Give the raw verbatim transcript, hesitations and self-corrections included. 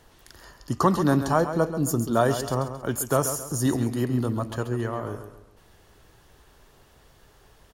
Die Kontinentalplatten sind leichter als das sie umgebende Material.